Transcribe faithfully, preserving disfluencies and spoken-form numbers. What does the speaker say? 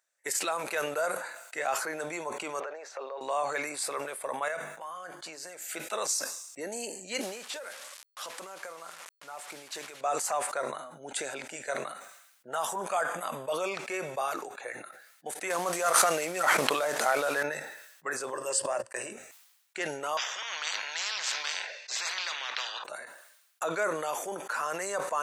इस्लाम के अंदर के आखिरी नबी मक्की मदनी सल्लल्लाहु अलैहि वसल्लम ने फरमाया पांच चीजें फितरत से, यानी ये नेचर है। खतना करना, नाक के नीचे के बाल साफ करना, मूछें हल्की करना, नाखून काटना, बगल के बाल उखेड़ना। मुफ्ती अहमद यार खान नईमी रहमतुल्लाह तआला अलैह ने बड़ी जबरदस्त बात कही कि नाखून में, नेल्स में जहरीला मादा होता है। अगर नाखून खाने या